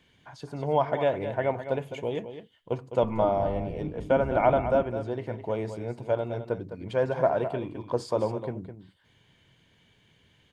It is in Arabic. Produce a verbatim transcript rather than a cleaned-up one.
حسيت ان هو حاجه يعني حاجه مختلفه شويه. قلت طب ما يعني ال- فعلا العالم ده بالنسبه لي كان كويس، لان انت فعلا انت بت... مش عايز احرق عليك ال- القصه لو ممكن